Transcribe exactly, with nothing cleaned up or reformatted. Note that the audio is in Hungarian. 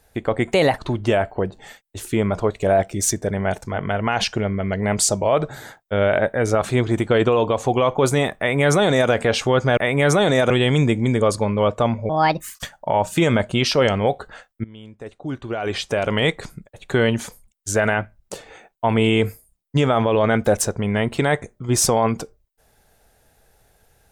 akik, akik tényleg tudják, hogy egy filmet hogy kell elkészíteni, mert, mert máskülönben meg nem szabad ezzel a filmkritikai dologgal foglalkozni. Engem ez nagyon érdekes volt, mert engem ez nagyon érdekes, hogy mindig, mindig azt gondoltam, hogy a filmek is olyanok, mint egy kulturális termék, egy könyv, zene, ami nyilvánvalóan nem tetszett mindenkinek, viszont